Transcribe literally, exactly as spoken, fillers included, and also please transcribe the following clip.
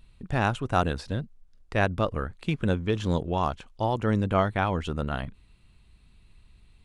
It passed without incident, Tad Butler keeping a vigilant watch all during the dark hours of the night.